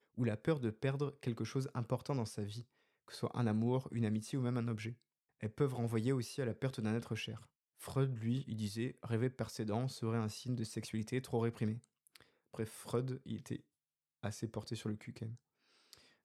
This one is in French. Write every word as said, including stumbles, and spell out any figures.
ou la peur de perdre quelque chose d'important dans sa vie, que ce soit un amour, une amitié ou même un objet. Elles peuvent renvoyer aussi à la perte d'un être cher. Freud, lui, il disait « rêver percédent serait un signe de sexualité trop réprimée ». Bref, Freud, il était assez porté sur le cul quand même.